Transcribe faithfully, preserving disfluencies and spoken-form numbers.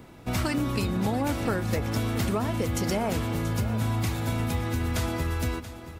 Couldn't be more perfect. Drive it today.